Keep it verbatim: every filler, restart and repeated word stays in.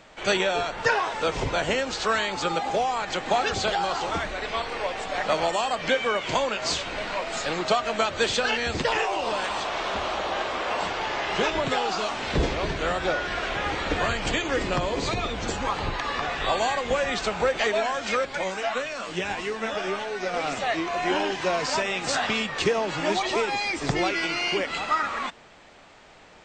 The, uh, the the hamstrings and the quads or quadricep muscle of a lot of bigger opponents. And we're talking about this young man's legs. Goodwin knows up. Well, there I go. Brian Kendrick knows a lot of ways to break a larger opponent down. Yeah, you remember the old uh, the, the old uh, saying, speed kills, and this kid is lightning quick.